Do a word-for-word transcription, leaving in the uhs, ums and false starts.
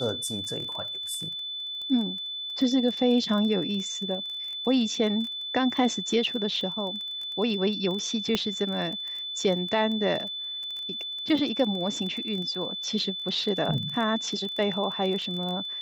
设计这一款游戏？嗯，这是个非常有意思的。我以前刚开始接触的时候，我以为游戏就是这么简单的一个，就是一个模型去运作，其实不是的，嗯它其实背后还有什么